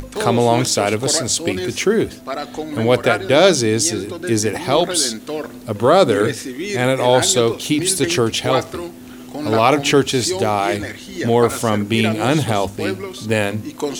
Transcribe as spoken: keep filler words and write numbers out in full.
come alongside of us and speak the truth. And what that does is, is it helps a brother, and it also keeps the church healthy. A lot of churches die more from being unhealthy than